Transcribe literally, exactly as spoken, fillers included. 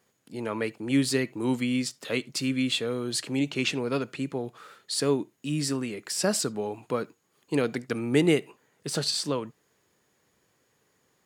you know, make music, movies, t- T V shows, communication with other people so easily accessible. But, you know, the, the minute it starts to slow